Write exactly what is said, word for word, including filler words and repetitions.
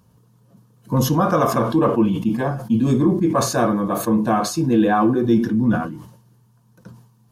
Consumata la frattura politica, i due gruppi passarono ad affrontarsi nelle aule dei tribunali.